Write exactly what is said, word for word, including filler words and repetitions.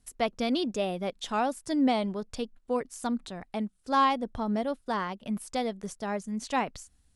expect any day that Charleston men will take Fort Sumter and fly the Palmetto flag instead of the Stars and Stripes.